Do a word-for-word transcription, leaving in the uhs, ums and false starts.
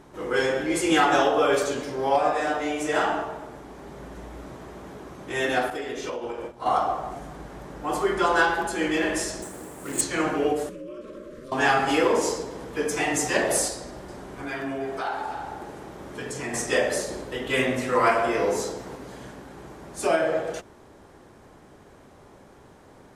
But we're using our elbows to drive our knees out, and our feet are shoulder width apart. Once we've done that for two minutes, we're just going to walk forward on our heels for ten steps, and then walk back for ten steps, again through our heels. So